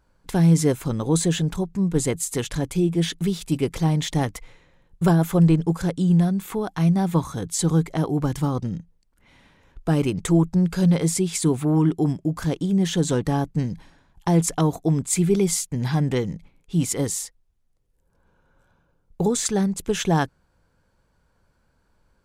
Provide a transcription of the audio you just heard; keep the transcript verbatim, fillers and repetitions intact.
zeitweise von russischen Truppen besetzte strategisch wichtige Kleinstadt war von den Ukrainern vor einer Woche zurückerobert worden. Bei den Toten könne es sich sowohl um ukrainische Soldaten als auch um Zivilisten handeln, hieß es. Russland beschlag